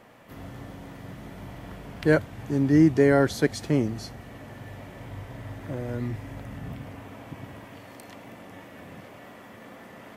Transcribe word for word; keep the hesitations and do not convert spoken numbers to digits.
Yep, indeed they are sixteens. Um,